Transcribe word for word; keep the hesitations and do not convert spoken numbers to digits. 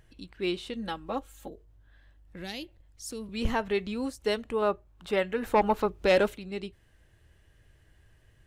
equation number four, right? So we have reduced them to a general form of a pair of linear equations.